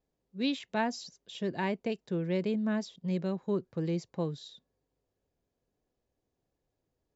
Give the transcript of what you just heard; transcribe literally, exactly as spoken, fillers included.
Which bus should I take to Radin Mas Neighbourhood Police Post?